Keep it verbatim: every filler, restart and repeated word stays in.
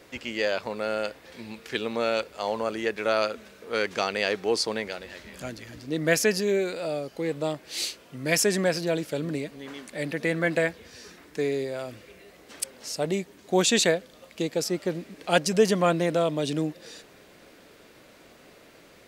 ਕੀ ਹੈ ਹੁਣ ਫਿਲਮ ਆਉਣ ਵਾਲੀ ਹੈ, ਜਿਹੜਾ ਗਾਣੇ ਆਏ ਬਹੁਤ ਸੋਹਣੇ ਗਾਣੇ ਹੈਗੇ। ਹਾਂਜੀ ਹਾਂਜੀ ਨਹੀਂ ਮੈਸੇਜ ਕੋਈ ਇੱਦਾਂ ਮੈਸੇਜ ਮੈਸੇਜ ਵਾਲੀ ਫਿਲਮ ਨਹੀਂ ਹੈ, ਐਂਟਰਟੇਨਮੈਂਟ ਹੈ। ਅਤੇ ਸਾਡੀ ਕੋਸ਼ਿਸ਼ ਹੈ ਕਿ ਅਸੀਂ ਇੱਕ ਅੱਜ ਦੇ ਜ਼ਮਾਨੇ ਦਾ ਮਜਨੂ